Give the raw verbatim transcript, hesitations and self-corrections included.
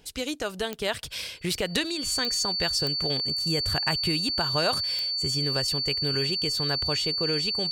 Spirit of Dunkerque. Jusqu'à deux mille cinq cents personnes pourront y être accueillies par heure. Ces innovations technologiques et son approche écologique ont